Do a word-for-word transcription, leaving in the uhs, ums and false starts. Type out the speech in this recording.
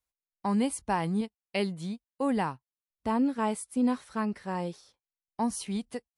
En Espagne, elle dit « Hola ». Dann reist sie nach Frankreich. Ensuite,